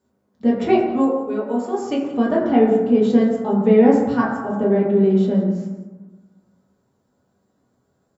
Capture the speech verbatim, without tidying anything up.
The trade group will also seek further clarifications on various parts of the regulations.